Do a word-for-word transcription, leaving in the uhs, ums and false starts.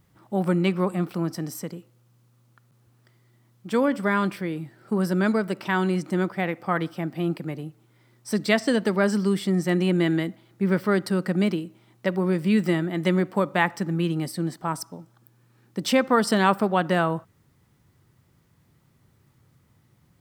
over Negro influence in the city. George Roundtree, who was a member of the county's Democratic Party campaign committee, suggested that the resolutions and the amendment be referred to a committee that will review them and then report back to the meeting as soon as possible. The chairperson, Alfred Waddell,